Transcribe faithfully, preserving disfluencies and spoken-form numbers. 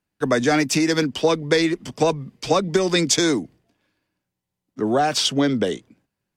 by Johnny Tiedemann, Plug Bait, Club, Plug Building two. The rat swim bait.